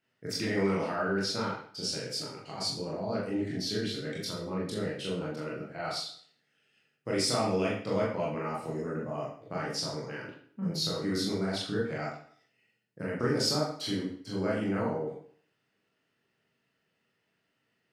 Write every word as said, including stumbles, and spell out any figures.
it's getting a little harder. It's not to say it's not impossible at all. And you can seriously make a ton of money doing it. Jill and I have done it in the past. But he saw the light, the light bulb went off when we learned about buying and selling land. Mm-hmm. And so he was in the last career path. And I bring this up to, to let you know